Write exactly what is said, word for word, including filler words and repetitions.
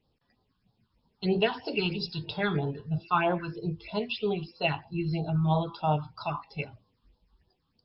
Investigators determined the fire was intentionally set using a Molotov cocktail.